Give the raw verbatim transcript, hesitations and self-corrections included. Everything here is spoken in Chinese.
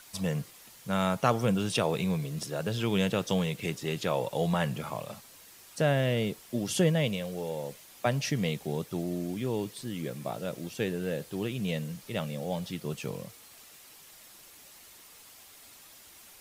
那大部分都是叫我英文名字啊，但是如果你要叫中文，也可以直接叫我欧曼就好了。在五岁那一年，我搬去美国读幼稚园吧，对，五岁对不对？读了一年一两年，我忘记多久了。